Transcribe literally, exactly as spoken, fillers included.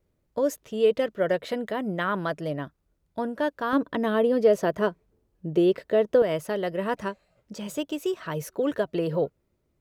उस theatre production का नाम मत लेना। उनका काम अनाड़ियों जैसा था। देखकर तो ऐसा लग रहा था जैसे किसी हाई स्कूल का प्ले हो।